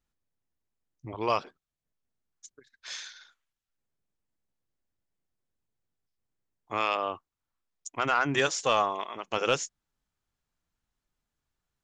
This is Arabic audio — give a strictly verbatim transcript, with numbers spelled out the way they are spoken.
والله. آه. انا عندي يا اسطى، انا في مدرسه.